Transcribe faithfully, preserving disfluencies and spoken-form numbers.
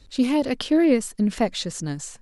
She had a curious infectiousness.